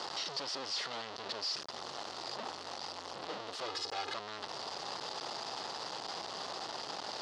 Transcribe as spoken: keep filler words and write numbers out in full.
She just is trying to just put the focus back on me.